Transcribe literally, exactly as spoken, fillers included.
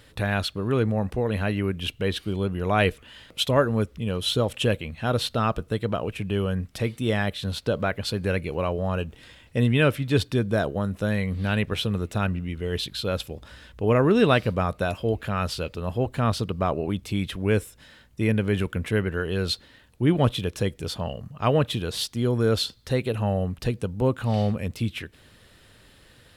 task, but really more importantly, how you would just basically live your life, starting with, you know, self-checking, how to stop and think about what you're doing, take the action, step back and say, did I get what I wanted? And, you know, if you just did that one thing, ninety percent of the time, you'd be very successful. But what I really like about that whole concept and the whole concept about what we teach with the individual contributor is we want you to take this home. I want you to steal this, take it home, take the book home, and teach your